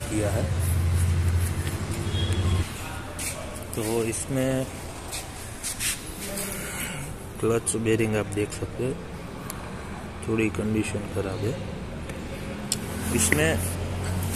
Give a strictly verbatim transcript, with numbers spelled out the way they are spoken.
किया है। तो इसमें क्लच बेरिंग आप देख सकते हैं, थोड़ी कंडीशन खराब है। इसमें